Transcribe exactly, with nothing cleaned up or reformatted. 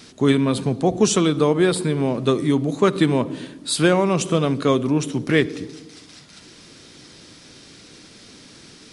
kojima smo pokušali da objasnimo da i obuhvatimo sve ono što nam kao društvu preti.